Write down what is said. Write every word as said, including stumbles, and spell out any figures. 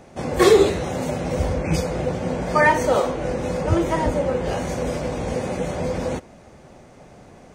Corazón, no me estás haciendo caso.